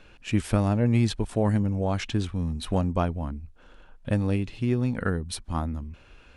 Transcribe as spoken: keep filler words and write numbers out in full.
She fell on her knees before him and washed his wounds one by one, and laid healing herbs upon them.